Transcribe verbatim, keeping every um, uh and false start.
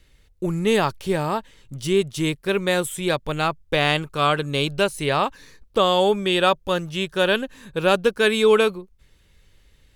उ'न्नै आखेआ जे जेकर में उस्सी अपना पैन कार्ड नेईं दस्सेआ तां ओह् मेरा पंजीकरण रद्द करी ओड़ग।